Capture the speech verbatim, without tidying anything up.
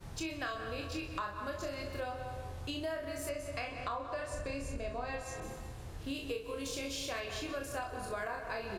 ची नामनेची आत्मचरित्र inner recess and outer space memoirs ही एकोणीसशे शहाऐंशी वर्सा उजवाडाक आयली.